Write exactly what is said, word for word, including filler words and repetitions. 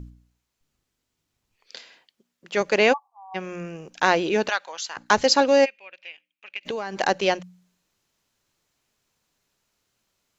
Yo creo que... mm, ah, y otra cosa, ¿haces algo de deporte? Porque tú ant- a ti antes